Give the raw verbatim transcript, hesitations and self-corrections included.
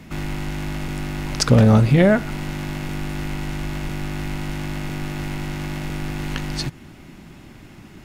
What's going on here?